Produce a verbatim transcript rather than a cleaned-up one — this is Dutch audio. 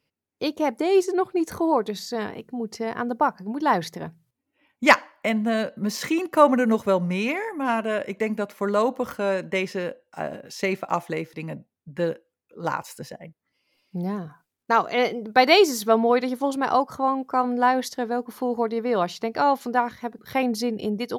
Ik heb deze nog niet gehoord, dus uh, ik moet uh, aan de bak. Ik moet luisteren. Ja, en uh, misschien komen er nog wel meer, maar uh, ik denk dat voorlopig uh, deze uh, zeven afleveringen de laatste zijn. Ja, nou, en bij deze is het wel mooi dat je volgens mij ook gewoon kan luisteren welke volgorde je wil. Als je denkt, oh, vandaag heb ik geen zin in dit